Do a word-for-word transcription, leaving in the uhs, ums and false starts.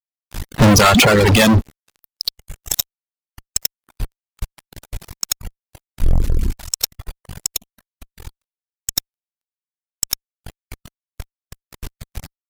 And uh, try that again.